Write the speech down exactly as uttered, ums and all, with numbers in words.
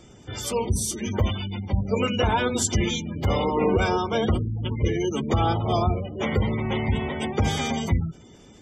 So sweet, coming down the street, all around me, in my heart.